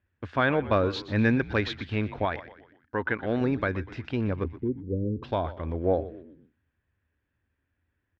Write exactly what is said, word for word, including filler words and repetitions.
A final buzz, and then the place became quiet, broken only by the ticking of a big round clock on the wall.